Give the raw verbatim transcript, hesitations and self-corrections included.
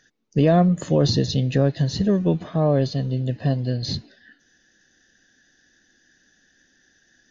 The armed forces enjoy considerable powers and independence.